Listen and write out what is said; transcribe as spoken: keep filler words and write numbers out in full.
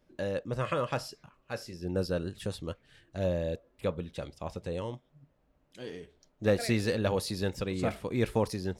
آه مثلا حس حس نزل شو اسمه آه قبل كم ثلاثة ايام اي اي ذا سيزون اللي هو سيزون ثلاثة يير فور سيزون